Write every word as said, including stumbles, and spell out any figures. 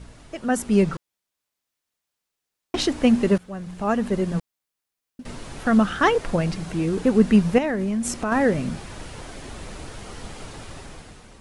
It must be a great. I should think that if one thought of it in the from a high point of view, it would be very inspiring.